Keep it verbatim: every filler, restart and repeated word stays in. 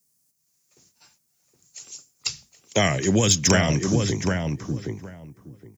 Ah, it was drown. It was drown proofing.